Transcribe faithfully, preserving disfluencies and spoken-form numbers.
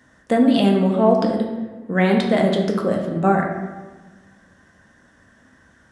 Then the animal halted, ran to the edge of the cliff, and barked.